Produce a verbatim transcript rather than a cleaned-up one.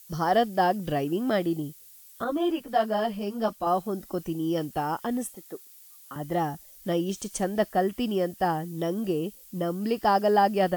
ಭಾರತದಾಗ್ ಡ್ರೈವಿಂಗ್ ಮಾಡೀನಿ, ಅಮೆರಿಕದಾಗ ಹೆಂಗಪ್ಪ ಹೊಂದ್ಕೋತೀನಿ ಅಂತ ಅನಸ್ತಿತ್ತು. ಆದ್ರ ನಾ ಇಷ್ಟ್ ಛಂದ ಕಲ್ತೀನಿ ಅಂತ ನಂಗೆ ನಂಬ್ಲಿಕ್ ಆಗಲ್ಲಾಗ್ಯಾದ.